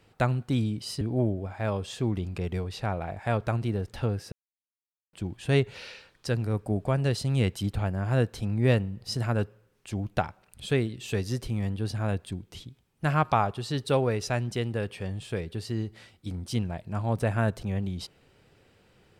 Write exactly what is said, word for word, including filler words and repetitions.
当地食物还有树林给留下来，还有当地的特色主，所以整个谷关的星野集团呢，它的庭院是它的主打，所以水之庭园就是它的主题。那他把就是周围山间的泉水就是引进来，然后在他的庭园里